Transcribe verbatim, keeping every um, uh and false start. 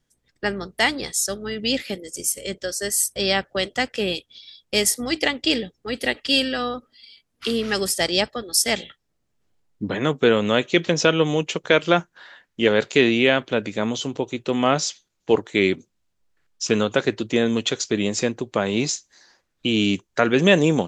Las montañas son muy vírgenes, dice. Entonces ella cuenta que es muy tranquilo, muy tranquilo y me gustaría conocerlo. Bueno, pero no hay que pensarlo mucho, Carla, y a ver qué día platicamos un poquito más, porque se nota que tú tienes mucha experiencia en tu país y tal vez me animo,